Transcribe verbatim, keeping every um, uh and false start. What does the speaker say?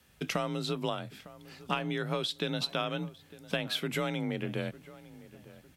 The Traumas of Life. I'm your host, Dennis Dobbin. Thanks for joining me today.